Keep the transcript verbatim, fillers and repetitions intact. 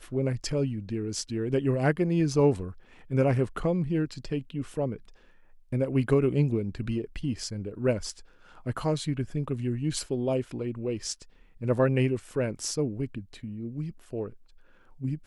when I tell you, dearest dear, that your agony is over, and that I have come here to take you from it, and that we go to England to be at peace and at rest. I cause you to think of your useful life laid waste, and of our native France, so wicked to you. Weep for it. Weep